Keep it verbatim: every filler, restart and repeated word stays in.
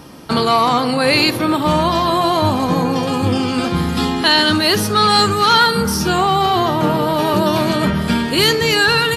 I'm a long way from home, and I miss my loved one so. In the early